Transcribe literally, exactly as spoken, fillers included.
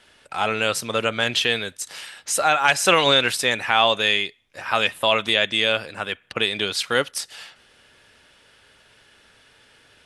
I don't know, some other dimension. It's so I, I still don't really understand how they how they thought of the idea and how they put it into a script.